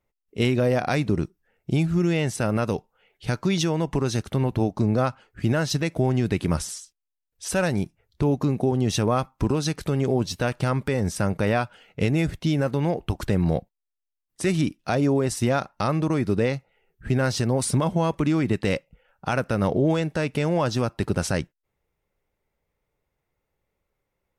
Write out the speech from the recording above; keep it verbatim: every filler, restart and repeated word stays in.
映画やアイドル、インフルエンサーなどひゃく以上のプロジェクトのトークンがフィナンシェで購入できます。さらに、トークン購入者はプロジェクトに応じたキャンペーン参加や エヌエフティー などの特典も。ぜひ iOS や Android でフィナンシェのスマホアプリを入れて新たな応援体験を味わってください。